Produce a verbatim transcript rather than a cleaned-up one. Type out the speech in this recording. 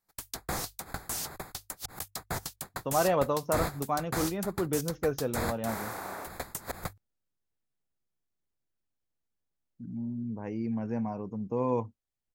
तुम्हारे यहाँ बताओ, सारा दुकानें खुल रही हैं, सब कुछ बिजनेस कैसे चल रहा है तुम्हारे यहाँ पे? हम्म, भाई मजे मारो तुम तो।